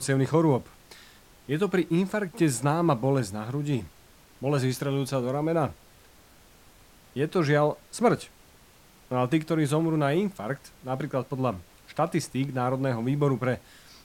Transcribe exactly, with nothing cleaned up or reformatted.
cievnych chorôb. Je to pri infarkte známa bolesť na hrudi? Bolesť vystreľujúca do ramena? Je to žiaľ smrť. No ale tí, ktorí zomrú na infarkt, napríklad podľa štatistík Národného výboru pre